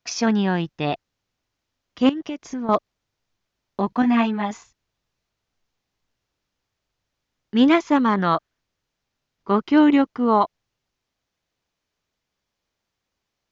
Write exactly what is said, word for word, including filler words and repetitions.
所において、献血を行います。皆様のご協力を